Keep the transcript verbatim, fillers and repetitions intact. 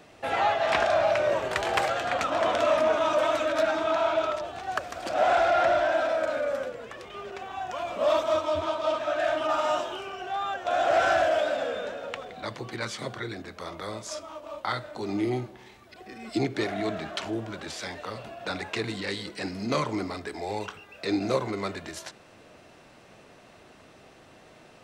La population après l'indépendance a connu une période de troubles de cinq ans dans laquelle il y a eu énormément de morts, énormément de destructions.